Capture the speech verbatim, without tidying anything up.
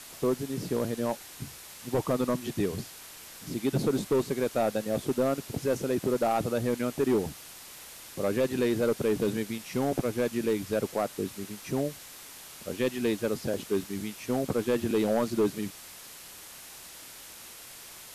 Todos iniciou a reunião invocando o nome de Deus. Em seguida, solicitou o secretário Daniel Sudano que fizesse a leitura da ata da reunião anterior. Projeto de Lei zero três barra dois mil e vinte e um, Projeto de Lei zero quatro barra dois mil e vinte e um, Projeto de Lei zero sete barra dois mil e vinte e um, Projeto de Lei onze barra dois mil e vinte e um.